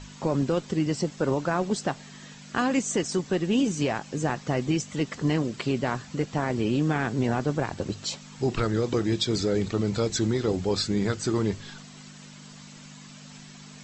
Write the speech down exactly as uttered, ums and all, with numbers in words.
kom do trideset prvog avgusta, ali se supervizija za taj distrikt ne ukida. Detalje ima Milad Obradović. Upravni odbor Vijeća za implementaciju mira u Bosni i Hercegovini